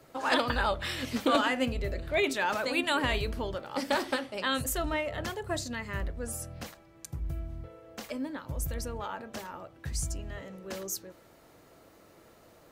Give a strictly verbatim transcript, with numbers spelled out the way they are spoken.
Oh, I don't know. Well, I think you did a great job. Thank we know you. how you pulled it off. Thanks. Um, so my another question I had was, in the novels, there's a lot about Christina and Will's relationship.